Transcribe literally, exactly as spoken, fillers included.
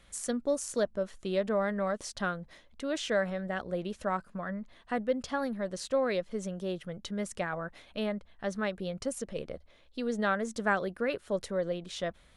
simple slip of Theodora North's tongue to assure him that Lady Throckmorton had been telling her the story of his engagement to Miss Gower, and, as might be anticipated, he was not as devoutly grateful to her ladyship